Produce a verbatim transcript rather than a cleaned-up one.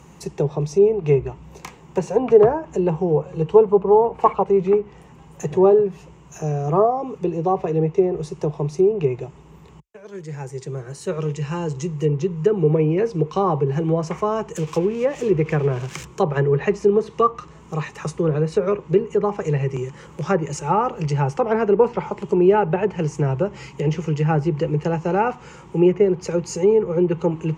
ستة وخمسين جيجا. بس عندنا اللي هو ال اثناشر برو فقط يجي اثناشر رام بالإضافة إلى مئتين وستة وخمسين جيجا. سعر الجهاز يا جماعة، سعر الجهاز جدا جدا مميز مقابل هالمواصفات القوية اللي ذكرناها. طبعا والحجز المسبق راح تحصلون على سعر بالإضافة إلى هدية، وهذه أسعار الجهاز. طبعا هذا البوست راح أحط لكم إياه بعد هالسنابة، يعني شوفوا الجهاز يبدأ من ثلاثة آلاف ومئتين وتسعة وتسعين وعندكم